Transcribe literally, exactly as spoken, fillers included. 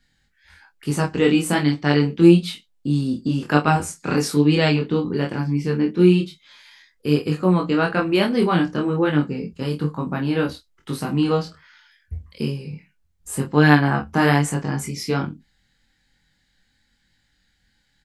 Quizás priorizan estar en Twitch y, y capaz resubir a YouTube la transmisión de Twitch. Eh, es como que va cambiando y bueno, está muy bueno que, que ahí tus compañeros, tus amigos, eh, se puedan adaptar a esa transición.